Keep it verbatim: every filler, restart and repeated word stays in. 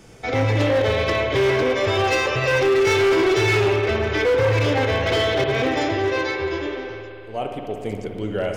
A lot of people think that bluegrass